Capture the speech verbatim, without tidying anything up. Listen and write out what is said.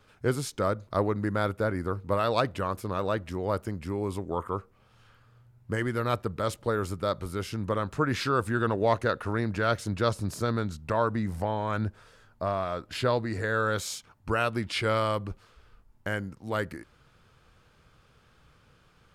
is a stud. I wouldn't be mad at that either. But I like Johnson. I like Jewell. I think Jewell is a worker. Maybe they're not the best players at that position, but I'm pretty sure if you're going to walk out Kareem Jackson, Justin Simmons, Darby Vaughn, uh, Shelby Harris, Bradley Chubb, and like